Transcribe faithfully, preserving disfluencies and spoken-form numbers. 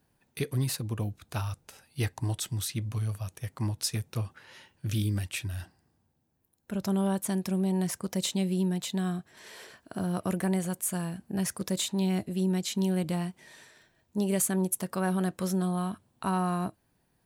I oni se budou ptát, jak moc musí bojovat, jak moc je to výjimečné. Proto Nové centrum je neskutečně výjimečná organizace, neskutečně výjimeční lidé. Nikde jsem nic takového nepoznala a